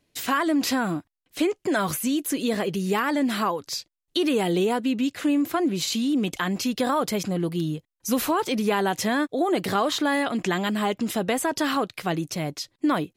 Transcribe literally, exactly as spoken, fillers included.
Fahlem Teint finden auch Sie zu Ihrer idealen Haut. Idealea B B Cream von Vichy mit Anti-Grau-Technologie. Sofort idealer Teint ohne Grauschleier und langanhaltend verbesserte Hautqualität. Neu.